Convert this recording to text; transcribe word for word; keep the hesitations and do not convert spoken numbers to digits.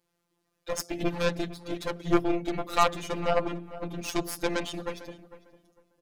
Das beinhaltet die Etablierung demokratischer Normen und den Schutz der Menschenrechte.